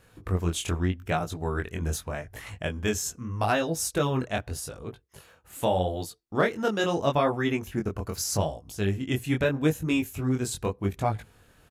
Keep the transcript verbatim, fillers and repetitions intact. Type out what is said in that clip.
privileged to read God's word in this way. And this milestone episode falls right in the middle of our reading through the book of Psalms. And if you've been with me through this book, we've talked